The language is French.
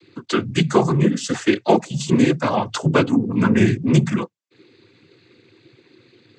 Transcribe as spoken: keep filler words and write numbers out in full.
Bicornu se fait enquiquiner par un troubadour nommé Niclot.